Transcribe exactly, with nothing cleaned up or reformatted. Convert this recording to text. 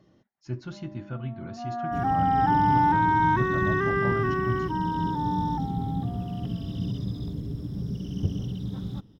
Cette société fabrique de l'acier structural et d'autres matériaux, notamment pour Orange County.